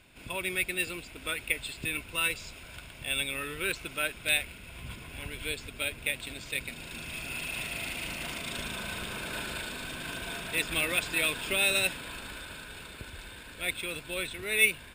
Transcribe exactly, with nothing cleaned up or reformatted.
holding mechanisms, the boat catch is still in place, and I'm going to reverse the boat back and reverse the boat catch in a second. Here's my rusty old trailer. Make sure the boys are ready.